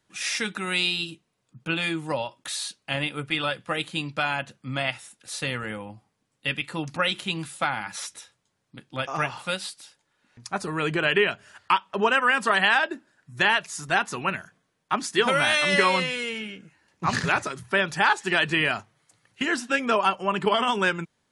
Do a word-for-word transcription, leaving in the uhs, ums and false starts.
sugary blue rocks, and it would be like Breaking Bad meth cereal. It'd be called Breaking Fast, like oh, breakfast. That's a really good idea. I, whatever answer I had, that's that's a winner. I'm stealing Hooray! that. I'm going. I'm, that's a fantastic idea. Here's the thing, though. I want to go out on a limb and